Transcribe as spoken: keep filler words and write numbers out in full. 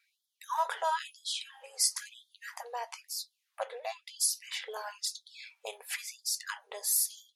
Arklay initially studied mathematics, but later specialized in physics under C.